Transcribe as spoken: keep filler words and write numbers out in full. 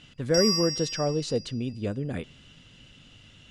The very words as Charlie said to me the other night.